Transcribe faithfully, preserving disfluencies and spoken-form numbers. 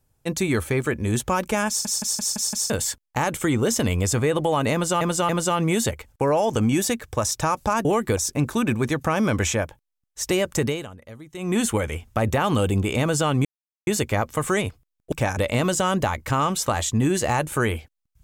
into your favorite news podcasts? Ad-free listening is available on Amazon, Amazon, Amazon Music for all the music plus top pod or goods included with your Prime membership. Stay up to date on everything newsworthy by downloading the Amazon Music app for free. Go to amazon dot com slash news ad free.